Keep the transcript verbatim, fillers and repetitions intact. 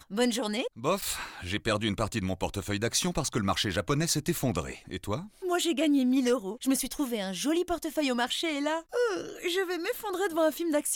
Bonne journée. Bof, j'ai perdu une partie de mon portefeuille d'actions parce que le marché japonais s'est effondré. Et toi? Moi, j'ai gagné mille euros. Je me suis trouvé un joli portefeuille au marché et là, euh, je vais m'effondrer devant un film d'action.